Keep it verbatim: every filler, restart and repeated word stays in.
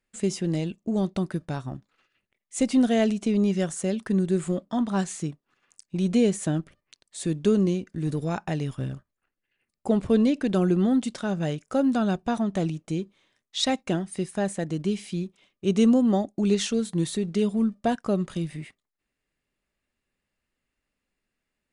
professionnel ou en tant que parent. C'est une réalité universelle que nous devons embrasser. L'idée est simple, se donner le droit à l'erreur. Comprenez que dans le monde du travail comme dans la parentalité, chacun fait face à des défis et des moments où les choses ne se déroulent pas comme prévu.